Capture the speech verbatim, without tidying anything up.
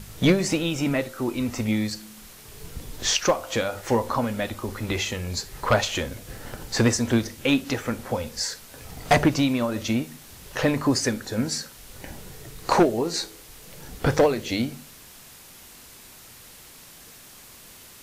Use the Easy Medical Interviews structure for a common medical conditions question. So this includes eight different points: epidemiology, clinical symptoms, cause, pathology,